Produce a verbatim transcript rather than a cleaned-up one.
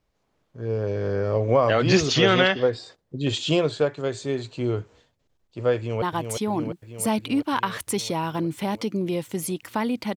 É, algum É o aviso pra destino, gente que né? vai ser. O destino, será que vai ser de que, que vai vir um, vir um, vir um, Narration. vir um, Seit vir um, über vir um, achtzig Jahren fertigen wir für Sie qualitativ